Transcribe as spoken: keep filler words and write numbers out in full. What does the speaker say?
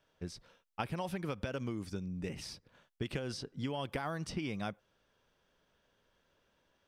is. I cannot think of a better move than this, because you are guaranteeing... I